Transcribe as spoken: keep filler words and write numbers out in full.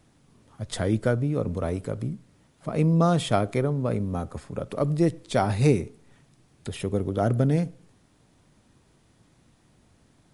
अच्छाई का भी और बुराई का भी। व इम्मा शाकिरम व इम्मा कफूरा, तो अब जो चाहे तो शुक्रगुजार बने